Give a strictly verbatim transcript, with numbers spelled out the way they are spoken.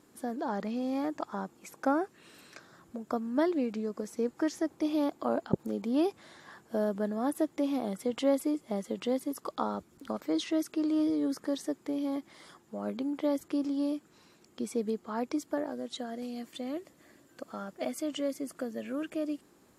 पसंद आ रहे हैं तो आप इसका मुकम्मल वीडियो को सेव कर सकते हैं और अपने लिए बनवा सकते हैं ऐसे ड्रेसेस। ऐसे ड्रेसेस को आप ऑफिस ड्रेस के लिए यूज़ कर सकते हैं, मॉर्निंग ड्रेस के लिए, किसी भी पार्टीज़ पर अगर जा रहे हैं फ्रेंड तो आप ऐसे ड्रेसेस को ज़रूर कैरी